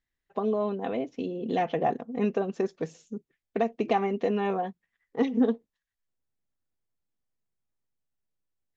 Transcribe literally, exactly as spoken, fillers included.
Pongo una vez y la regalo. Entonces, pues, prácticamente nueva.